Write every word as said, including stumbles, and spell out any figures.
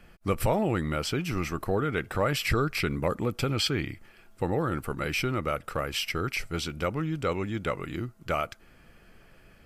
The following message was recorded at Christ Church in Bartlett, Tennessee. For more information about Christ Church, visit w w w dot